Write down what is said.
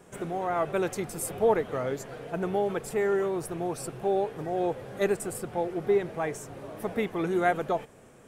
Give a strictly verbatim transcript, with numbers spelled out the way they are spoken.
The more our ability to support it grows, and the more materials, the more support, the more editor support will be in place for people who have adopted